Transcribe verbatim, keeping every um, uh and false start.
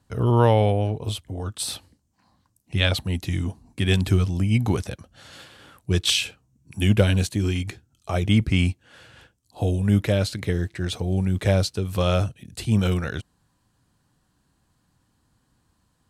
Earl Sports, he asked me to get into a league with him, which new Dynasty League, I D P, whole new cast of characters, whole new cast of uh, team owners.